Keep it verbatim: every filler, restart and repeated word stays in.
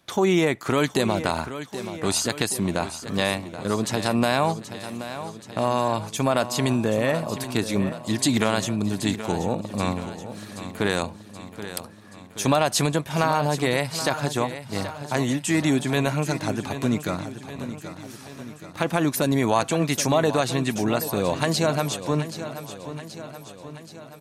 토이의 그럴 때마다로 시작했습니다. 네, 여러분 잘 잤나요? 어, 주말 아침인데 어떻게 지금 일찍 일어나신 분들도 있고 어, 그래요. 주말 아침은 좀 편안하게 시작하죠. 예. 아니 일주일이 요즘에는 항상 다들 바쁘니까. 팔팔육사 님이 와 쫑디 주말에도 하시는지 몰랐어요. 한 시간 삼십 분.